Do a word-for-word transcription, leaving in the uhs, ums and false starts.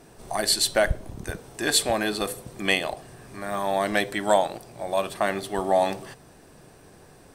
I suspect that this one is a male. Now, I might be wrong. A lot of times we're wrong.